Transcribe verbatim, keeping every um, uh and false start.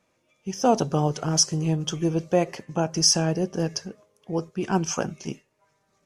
He thought about asking him to give it back but decided that would be unfriendly.